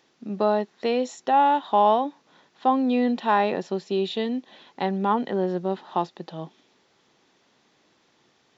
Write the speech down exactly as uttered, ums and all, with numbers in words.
Bethesda Hall Fong Yun Thai Association and Mount Elizabeth Hospital